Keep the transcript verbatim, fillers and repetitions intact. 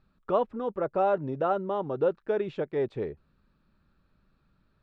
કફનો પ્રકાર નિદાનમાં મદદ કરી શકે છે.